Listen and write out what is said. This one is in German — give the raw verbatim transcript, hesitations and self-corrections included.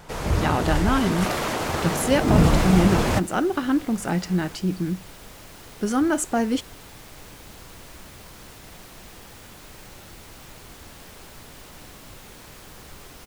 Ja oder nein? Doch sehr oft haben wir noch ganz andere Handlungsalternativen. Besonders bei wichtigen